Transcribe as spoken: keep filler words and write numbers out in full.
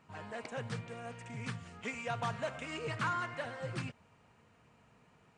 أنا تلدتكي هي بالكي عادي